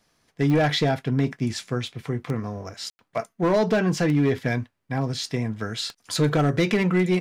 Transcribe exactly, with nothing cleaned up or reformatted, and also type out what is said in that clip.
that you actually have to make these first before you put them on the list. But we're all done inside of U E F N. Now let's stay in verse. So we've got our bacon ingredient